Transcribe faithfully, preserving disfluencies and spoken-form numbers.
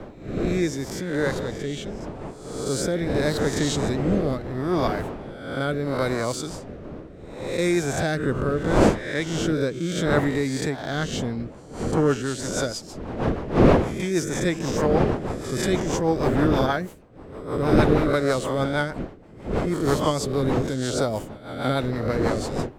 is exceed your expectations. So setting the expectations that you want in your life, not anybody else's. A is attack your purpose, making sure that each and every day you take action towards your successes. B is to take control. So take control of your life. Don't let anybody else run that. Keep the responsibility within yourself, not anybody else's.